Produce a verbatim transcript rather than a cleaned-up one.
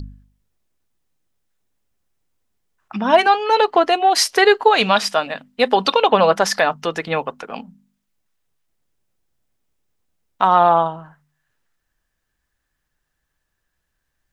周りの女の子でもしてる子はいましたね。やっぱ男の子の方が確かに圧倒的に多かったかも。ああ。